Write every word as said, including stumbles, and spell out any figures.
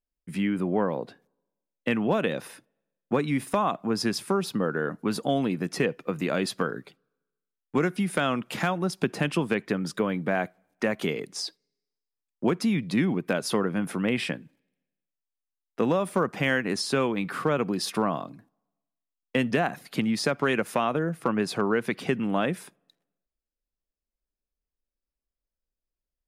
view the world? And what if what you thought was his first murder was only the tip of the iceberg? What if you found countless potential victims going back decades? What do you do with that sort of information? The love for a parent is so incredibly strong. In death, can you separate a father from his horrific hidden life?